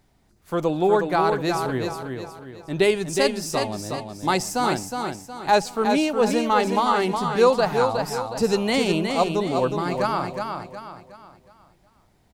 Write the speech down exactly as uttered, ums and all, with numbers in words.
for the Lord, for the God, Lord of God of Israel. Israel. And David and said David to Solomon, Solomon, My son, my son, as for as me it was in my mind to build a house to the name of the Lord my God.